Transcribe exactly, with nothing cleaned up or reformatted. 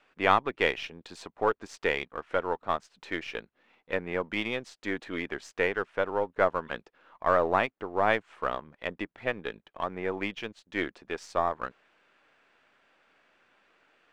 the obligation to support the state or federal constitution, and the obedience due to either state or federal government are alike derived from and dependent on the allegiance due to this sovereign.